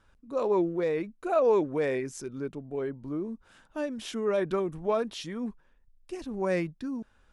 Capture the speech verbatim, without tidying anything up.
"Go away, go away," said Little Boy Blue. "I'm sure I don't want you. Get away, do."